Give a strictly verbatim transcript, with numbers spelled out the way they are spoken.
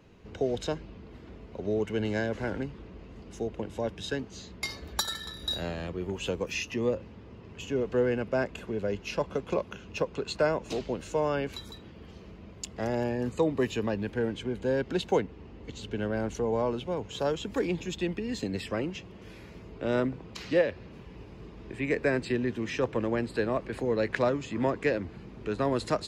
Porter, award-winning ale apparently, four point five percent. Uh, we've also got Stewart, Stewart Brewing are back with a Choco Clock Chocolate Stout, four point five. And Thornbridge have made an appearance with their Bliss Point, which has been around for a while as well. So some pretty interesting beers in this range. Um, yeah, if you get down to your little shop on a Wednesday night before they close, you might get them, because no one's touched